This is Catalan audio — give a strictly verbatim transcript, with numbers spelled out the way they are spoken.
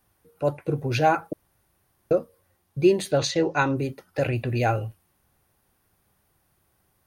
Pot proposar una solució dins del seu àmbit territorial.